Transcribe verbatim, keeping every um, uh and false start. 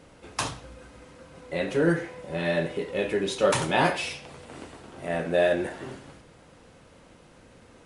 enter, and hit enter to start the match, and then